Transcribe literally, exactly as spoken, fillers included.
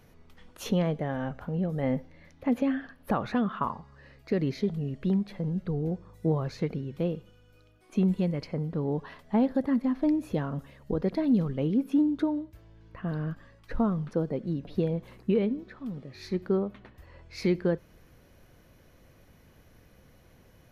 亲爱的朋友们，大家早上好，这里是女兵晨读，我是李卫。今天的晨读来和大家分享我的战友雷金忠他创作的一篇原创的诗歌。诗歌